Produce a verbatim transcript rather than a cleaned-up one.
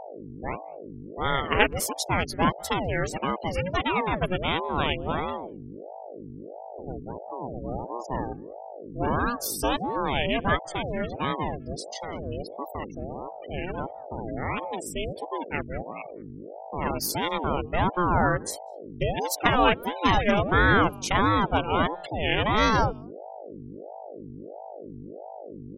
Wow, I had this experience about ten years ago. Does anybody remember the name? Like, wow. Well, suddenly, about ten years ago, this Chinese professional piano player seemed to be everywhere. I was sitting on billboards. It was kind of like the usual mouth job on one piano.